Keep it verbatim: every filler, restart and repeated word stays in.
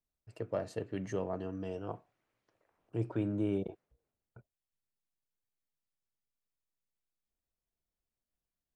perché può essere più giovane o meno. E quindi